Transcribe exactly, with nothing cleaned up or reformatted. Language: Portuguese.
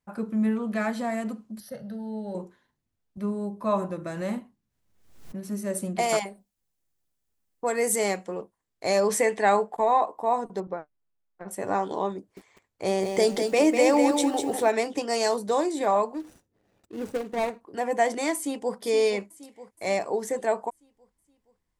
porque o primeiro lugar já é do, do, do Córdoba, né? Não sei se é assim que fala. É, por exemplo, é, o Central Có- Córdoba, sei lá o nome, é, tem que perder o último. O Flamengo tem que ganhar os dois jogos. E o Central, na verdade, nem assim, porque é, o Central